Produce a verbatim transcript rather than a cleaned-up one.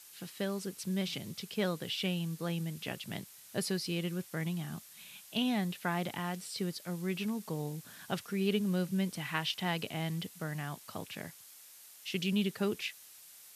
fulfills its mission to kill the shame, blame, and judgment associated with burning out, and Fried adds to its original goal of creating a movement to hashtag end burnout culture. Should you need a coach?